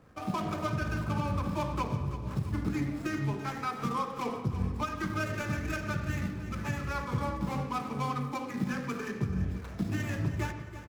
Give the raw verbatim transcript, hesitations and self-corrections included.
Pakken wat dit is gewoon de fuck op. Je blijft simpel, kijk naar de rotkop. Want je weet en ik red dat niet. Geen rapper rotkop, maar gewoon een fucking simpeling.